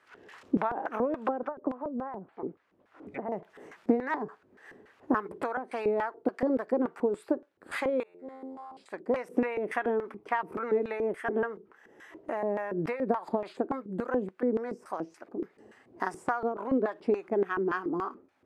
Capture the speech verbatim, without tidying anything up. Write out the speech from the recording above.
روی بردک وحال بانسان نه ام طورا که دکن دکن پوست خیلی است لیخرم کفرون لیخرم دیو دا خوش دکم درج بی میز خوش دکم از ساگر رون دا چیکن همه همه